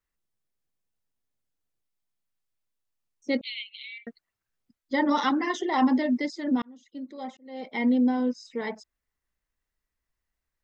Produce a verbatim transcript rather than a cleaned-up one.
সেটাই। জানো, আমরা আসলে আমাদের দেশের মানুষ কিন্তু আসলে অ্যানিমালস রাইটস